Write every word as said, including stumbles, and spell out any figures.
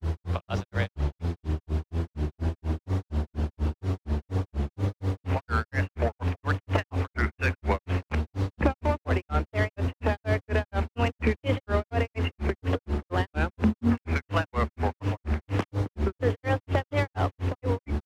Positive, right?